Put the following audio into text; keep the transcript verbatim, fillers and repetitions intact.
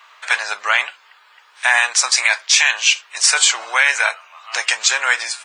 in the brain, and something has changed in such a way that they can generate this